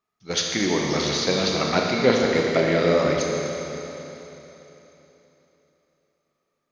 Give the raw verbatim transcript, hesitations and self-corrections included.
Descriuen les escenes dramàtiques d'aquest període de la història.